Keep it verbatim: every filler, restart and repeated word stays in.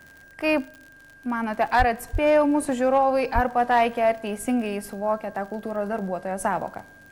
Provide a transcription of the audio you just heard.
Kaip manote, ar atspėjo mūsų žiūrovai, ar pataikė, ar teisingai suvokia tą kultūros darbuotojo sąvoką?